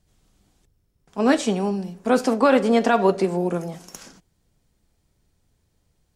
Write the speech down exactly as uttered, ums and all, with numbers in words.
Он очень умный. Просто в городе нет работы его уровня.